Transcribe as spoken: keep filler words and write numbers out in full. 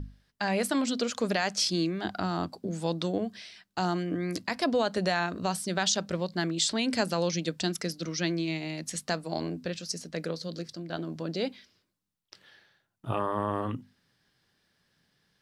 Ja sa možno trošku vrátim uh, k úvodu. Um, aká bola teda vlastne vaša prvotná myšlienka založiť občianske združenie Cesta von? Prečo ste sa tak rozhodli v tom danom bode? Uh,